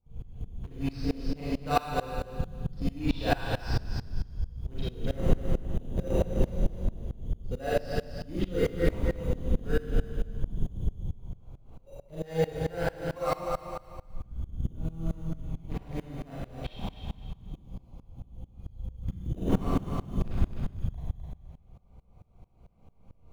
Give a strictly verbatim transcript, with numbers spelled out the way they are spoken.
and thought of T V shots, which is very so that's usually a pretty version. And then